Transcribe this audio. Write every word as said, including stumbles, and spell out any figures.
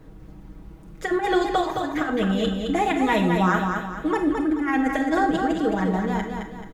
จะไม่รู้ตัวคนทำอย่างนี้ได้ยังไงวะมันมันงานมันจะเริ่มอีกไม่กี่วันแล้วเนี่ย